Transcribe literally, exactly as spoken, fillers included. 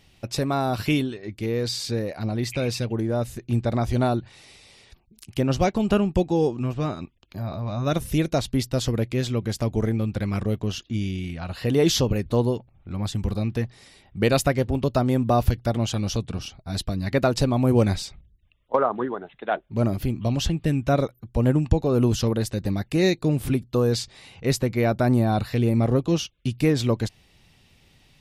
Chema Gil, que es eh, analista de seguridad internacional, que nos va a contar un poco, nos va a dar ciertas pistas sobre qué es lo que está ocurriendo entre Marruecos y Argelia y, sobre todo, lo más importante, ver hasta qué punto también va a afectarnos a nosotros, a España. ¿Qué tal, Chema? Muy buenas. Hola, muy buenas. ¿Qué tal? Bueno, en fin, vamos a intentar poner un poco de luz sobre este tema. ¿Qué conflicto es este que atañe a Argelia y Marruecos y qué es lo que